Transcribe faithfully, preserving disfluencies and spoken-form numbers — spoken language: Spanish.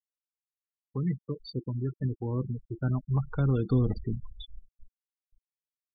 Con esto se convierte en el jugador mexicano más caro de todos los tiempos.